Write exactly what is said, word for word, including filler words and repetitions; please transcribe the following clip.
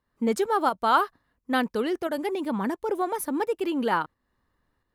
நிஜமாவாப்பா? நான் தொழில் தொடங்க நீங்க மனப்பூர்வமா சம்மதிக்கிறீங்களா?